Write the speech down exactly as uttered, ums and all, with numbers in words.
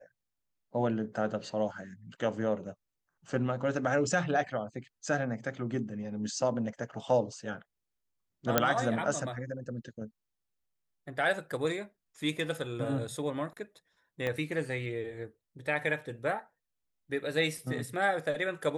هو اللي بتاع ده بصراحه، يعني الكافيار ده في المأكولات البحريه، وسهل اكله على فكره، سهل انك تاكله جدا يعني، مش صعب انك تاكله خالص يعني. ده ما بالعكس، اه ده يا من عم اسهل ما. الحاجات اللي انت ممكن تاكلها. انت عارف الكابوريا في كده في مم. السوبر ماركت، هي في كده زي بتاع كده بتتباع، بيبقى زي است... مم. اسمها تقريبا